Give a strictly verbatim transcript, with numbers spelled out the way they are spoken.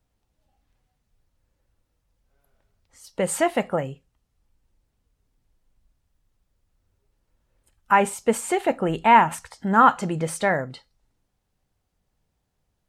Specifically. I specifically asked not to be disturbed.